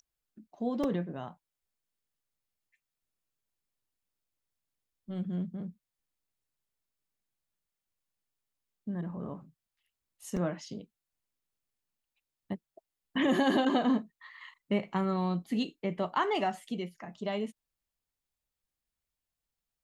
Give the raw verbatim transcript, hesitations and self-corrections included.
行動力が。うんうんうん。なるほど。素晴らしい。で、あの、次、えっと、雨が好きですか嫌いですか？